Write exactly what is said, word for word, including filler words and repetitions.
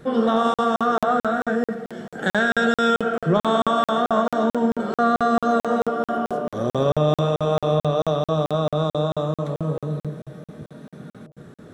life and a crown of love.